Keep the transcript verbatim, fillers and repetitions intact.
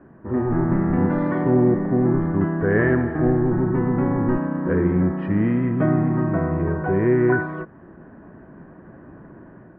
Os socos do tempo em ti eu desço.